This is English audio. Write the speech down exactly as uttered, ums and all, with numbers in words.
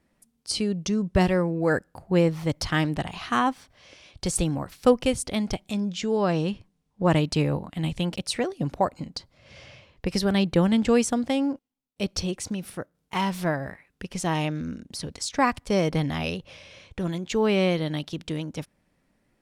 to do better work with the time that I have, to stay more focused, and to enjoy what I do. And I think it's really important because when I don't enjoy something, it takes me forever because I'm so distracted and I don't enjoy it and I keep doing different.